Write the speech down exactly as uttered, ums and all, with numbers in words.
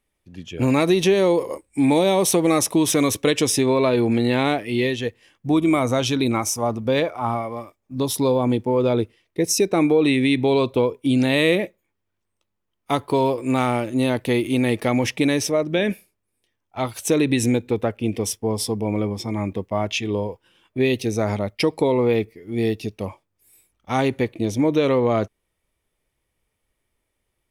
dí džej? No na dí džejov, moja osobná skúsenosť, prečo si volajú mňa, je, že buď ma zažili na svadbe a doslova mi povedali, keď ste tam boli vy, bolo to iné ako na nejakej inej kamoškinej svadbe a chceli by sme to takýmto spôsobom, lebo sa nám to páčilo. Viete zahrať čokoľvek, viete to aj pekne zmoderovať.